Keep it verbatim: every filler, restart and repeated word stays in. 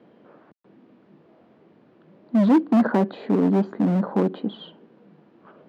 Жить не хочу, если не хочешь.